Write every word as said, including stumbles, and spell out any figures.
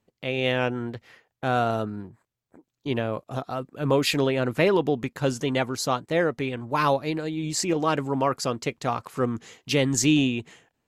and, um, you know, uh, emotionally unavailable because they never sought therapy. And wow, you know, you see a lot of remarks on TikTok from Gen Z